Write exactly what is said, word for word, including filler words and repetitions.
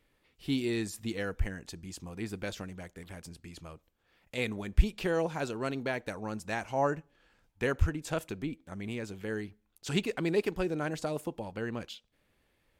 he is the heir apparent to beast mode. He's the best running back they've had since beast mode. And when Pete Carroll has a running back that runs that hard, they're pretty tough to beat. I mean, he has a very – so he can, I mean, they can play the Niner style of football very much.